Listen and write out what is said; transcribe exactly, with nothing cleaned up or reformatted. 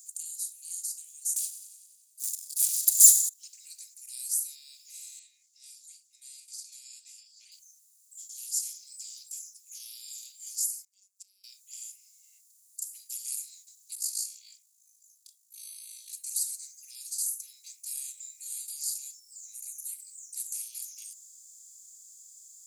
Estados Unidos o algo así. La primera temporada está en Maui, una isla de Hawái. La segunda temporada está ambientada en, en Palermo y en Sicilia. Eh, la tercera temporada está ambientada en una isla, no recuerdo, de Tailandia.